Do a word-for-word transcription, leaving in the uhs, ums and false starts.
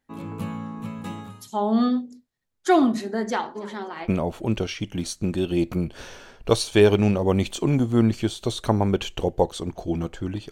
从种植的角度上来 auf unterschiedlichsten Geräten. Das wäre nun aber nichts Ungewöhnliches, das kann man mit Dropbox und Co. natürlich